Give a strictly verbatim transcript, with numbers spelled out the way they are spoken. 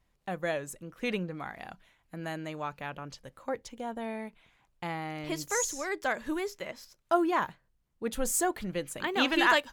a rose, including DeMario. And then they walk out onto the court together. And his first words are, "Who is this?" Oh, yeah. Which was so convincing. I know. Even he was at- like,